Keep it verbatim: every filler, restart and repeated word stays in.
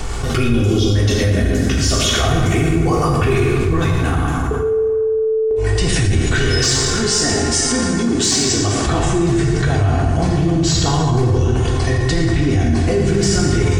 Premium Bosom Entertainment. Subscribe, rate, or upgrade right now. Tiffany Chris presents the new season of Coffee with Karan on Lone Star World at ten p m every Sunday.